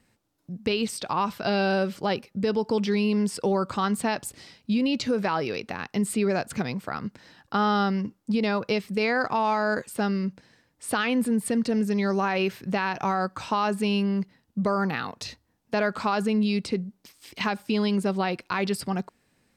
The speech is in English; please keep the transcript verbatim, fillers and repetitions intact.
based off of like biblical dreams or concepts, you need to evaluate that and see where that's coming from. Um, you know, if there are some signs and symptoms in your life that are causing burnout, that are causing you to f- have feelings of like, I just want to